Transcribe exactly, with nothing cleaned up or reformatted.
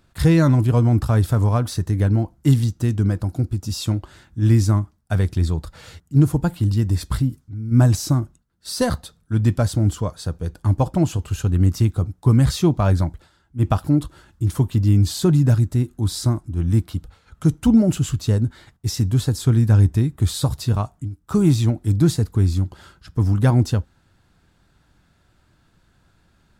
Créer un environnement de travail favorable, c'est également éviter de mettre en compétition les uns avec les autres. Il ne faut pas qu'il y ait d'esprit malsain. Certes, le dépassement de soi, ça peut être important, surtout sur des métiers comme commerciaux par exemple. Mais par contre, il faut qu'il y ait une solidarité au sein de l'équipe, que tout le monde se soutienne, et c'est de cette solidarité que sortira une cohésion, et de cette cohésion, je peux vous le garantir.